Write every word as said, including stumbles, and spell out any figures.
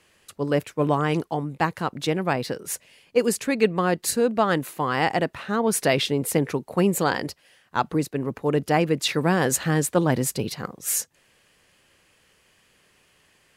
were left relying on backup generators. It was triggered by a turbine fire at a power station in central Queensland. Our Brisbane reporter David Shiraz has the latest details.